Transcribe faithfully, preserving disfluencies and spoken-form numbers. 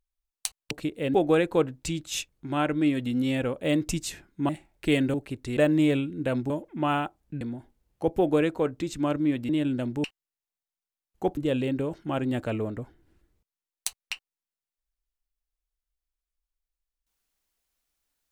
Opogore kod tich mar miyo ji nyiero, en tich ma kendo kiti Daniel Ndambuko ma demo. Kopogore kod tich mar miyo ji Daniel Ndambuko kop jalendo mar Nyakalondo.